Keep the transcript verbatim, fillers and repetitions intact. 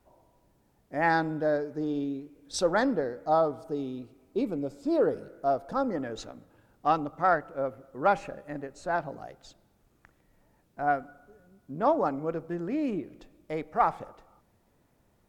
And uh, the surrender of the, even the theory of communism on the part of Russia and its satellites. Uh, no one would have believed a prophet